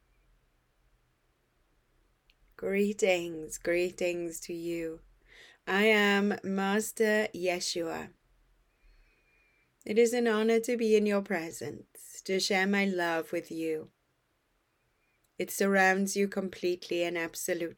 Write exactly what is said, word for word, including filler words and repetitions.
Greetings, greetings to you. I am Master Yeshua. It is an honor to be in your presence, to share my love with you. It surrounds you completely and absolutely.